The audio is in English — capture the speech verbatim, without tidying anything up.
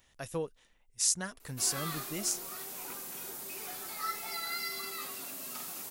I thought, is Snap concerned with this?